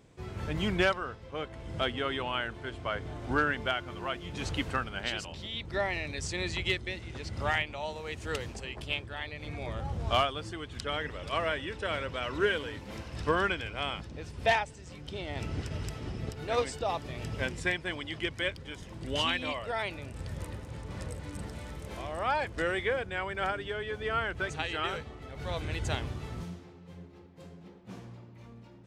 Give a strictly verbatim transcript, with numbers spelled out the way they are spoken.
And you never hook a yo-yo iron fish by rearing back on the rod. You just keep turning the handle. Just keep grinding. As soon as you get bit, you just grind all the way through it until you can't grind anymore. All right, let's see what you're talking about. All right, you're talking about really burning it, huh? As fast as you can. No stopping. And same thing, when you get bit, just wind hard. Keep grinding. All right, very good. Now we know how to yo-yo the iron. Thank you, Sean. That's how you do it. No problem, anytime.